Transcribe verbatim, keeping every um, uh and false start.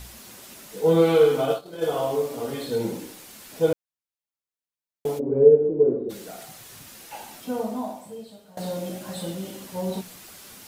오늘 말씀에 나오는 다윗은 현장에 숨어 있습니다.